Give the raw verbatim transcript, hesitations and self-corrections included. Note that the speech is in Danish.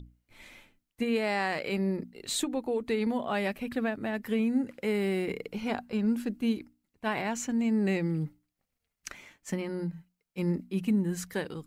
Det er en super god demo, og jeg kan ikke lade være med at grine øh, herinde, fordi der er sådan en, øh, sådan en, en ikke nedskrevet